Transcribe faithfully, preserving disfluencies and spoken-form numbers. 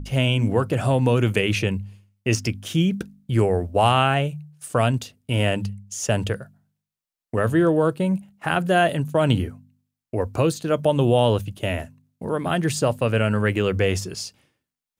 maintain work-at-home motivation is to keep your why front and center. Wherever you're working, have that in front of you, or post it up on the wall if you can, or remind yourself of it on a regular basis.